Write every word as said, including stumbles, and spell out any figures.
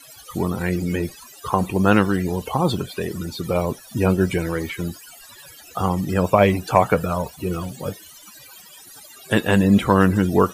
when I make complimentary or positive statements about younger generation. Um, you know, if I talk about, you know, like an, an intern who's worked